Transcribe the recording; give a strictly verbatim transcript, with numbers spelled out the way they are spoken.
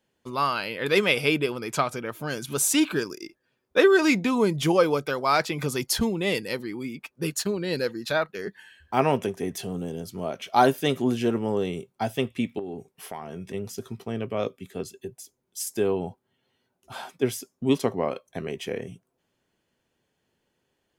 online, or they may hate it when they talk to their friends, but secretly they really do enjoy what they're watching because they tune in every week. They tune in every chapter. I don't think they tune in as much. I think legitimately, I think people find things to complain about because it's still, there's, we'll talk about M H A